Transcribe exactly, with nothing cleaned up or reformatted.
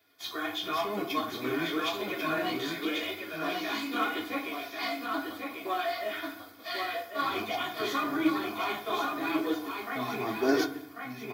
Scratched off the box. We're not thinking about it. That's not the ticket. That's not the ticket. But, but for some reason, I thought that was the